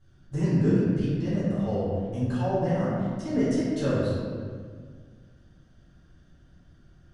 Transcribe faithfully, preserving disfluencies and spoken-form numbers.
Then Goody peeped in at the hole and called down, "Timmy Tiptoes,